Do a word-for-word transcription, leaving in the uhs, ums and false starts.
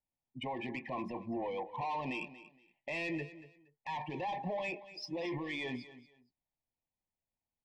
Georgia becomes a royal colony. And after that point, slavery is